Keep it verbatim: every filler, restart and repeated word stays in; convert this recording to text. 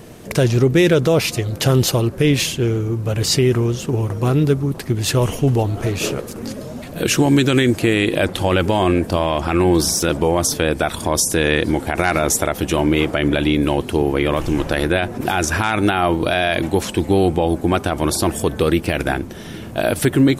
تجربه را داشتیم چند سال پیش، برای سه روز اوربند بود که بسیار خوب هم پیش رفت. شما میدونین که طالبان تا هنوز با وصف درخواست مکرر از طرف جامعه بین‌المللی ناتو و ایالات متحده از هر نوع گفتگو با حکومت افغانستان خودداری کردند. فکر